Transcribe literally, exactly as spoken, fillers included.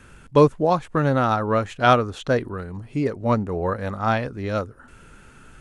Both Washburn and I rushed out of the stateroom, he at one door and I at the other.